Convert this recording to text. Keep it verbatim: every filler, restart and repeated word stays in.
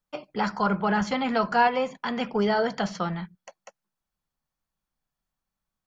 Las corporaciones locales han descuidado esta zona.